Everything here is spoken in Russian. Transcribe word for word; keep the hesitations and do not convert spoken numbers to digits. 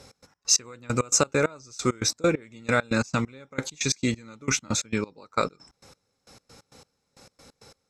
Сегодня в двадцатый раз за свою историю Генеральная Ассамблея практически единодушно осудила блокаду.